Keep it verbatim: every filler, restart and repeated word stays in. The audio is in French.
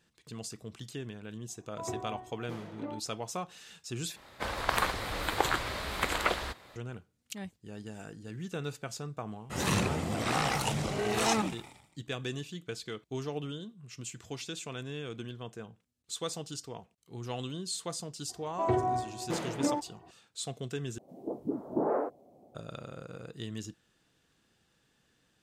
effectivement c'est compliqué, mais à la limite c'est pas c'est pas leur problème de, de savoir ça. C'est juste Genève. Ouais. Il y a il y a il y a huit à neuf personnes par mois. C'est hyper bénéfique parce que aujourd'hui, je me suis projeté sur l'année deux mille vingt et un. soixante histoires. Aujourd'hui, soixante histoires, je sais ce que je vais sortir, sans compter mes euh, et mes